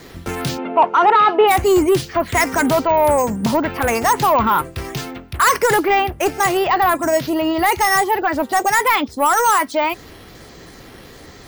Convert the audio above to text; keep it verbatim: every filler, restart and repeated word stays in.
तो अगर आप भी ऐसी इजी सब्सक्राइब कर दो तो बहुत अच्छा लगेगा। तो हाँ, आज के वीडियो के लिए इतना ही। अगर आपको वीडियो अच्छी लगी लाइक करना, शेयर करना, सब्सक्राइब करना। Thanks for watching.